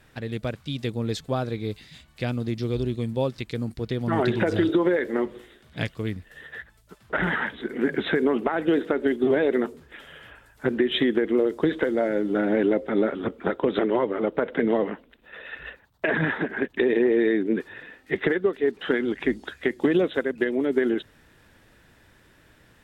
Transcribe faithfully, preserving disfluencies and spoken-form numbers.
le partite con le squadre che, che hanno dei giocatori coinvolti e che non potevano no, utilizzare. No, è stato il governo. Ecco, vedi. Se non sbaglio è stato il governo a deciderlo. Questa è la, la, la, la, la cosa nuova, la parte nuova. E, e credo che, che, che quella sarebbe una delle